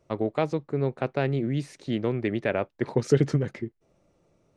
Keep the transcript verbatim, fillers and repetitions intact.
あ、ご家族の方にウイスキー飲んでみたらってこうそれとなく